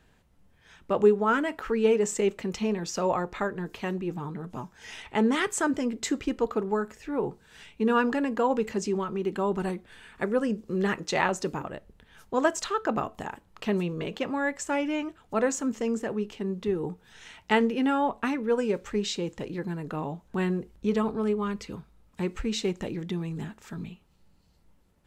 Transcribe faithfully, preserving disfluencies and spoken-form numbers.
But we want to create a safe container so our partner can be vulnerable. And that's something two people could work through. You know, I'm going to go because you want me to go, but I, I really am not jazzed about it. Well, let's talk about that. Can we make it more exciting? What are some things that we can do? And, you know, I really appreciate that you're going to go when you don't really want to. I appreciate that you're doing that for me.